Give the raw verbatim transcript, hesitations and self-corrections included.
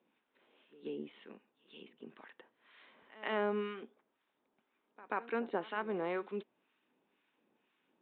E é isso, e é isso que importa. Um, pá, pronto, já sabem, não é? Eu comecei